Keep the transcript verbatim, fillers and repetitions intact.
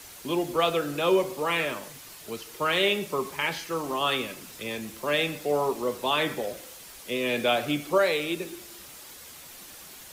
Little brother Noah Brown was praying for Pastor Ryan and praying for revival. And uh, he prayed